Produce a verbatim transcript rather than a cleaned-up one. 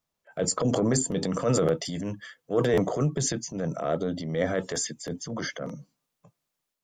Als Kompromiss mit den Konservativen wurde dem grundbesitzenden Adel die Mehrheit der Sitze zugestanden.